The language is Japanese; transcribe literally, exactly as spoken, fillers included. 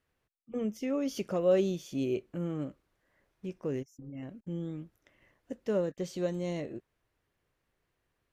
うん、強いし、可愛いし、うん、いい子ですね。うん。あとは私はね、